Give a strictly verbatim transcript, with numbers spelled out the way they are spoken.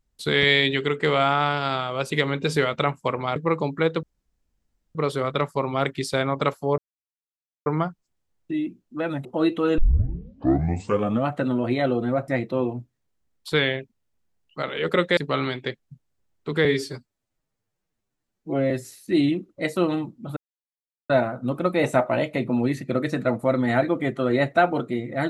Entonces, yo creo que va, básicamente se va a transformar por completo, pero se va a transformar quizá en otra forma. Sí, bueno, hoy todo el, por las nuevas tecnologías, las nuevas tecnologías y todo. Sí, bueno, yo creo que principalmente. ¿Tú qué dices? Pues sí, eso, o sea, no creo que desaparezca y como dice, creo que se transforme. Es algo que todavía está porque es